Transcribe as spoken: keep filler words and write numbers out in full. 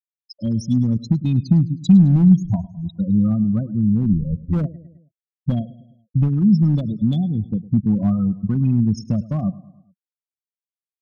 as, you know, two, two, two news talkers that are on the right-wing radio. Yeah. But the reason that it matters that people are bringing this stuff up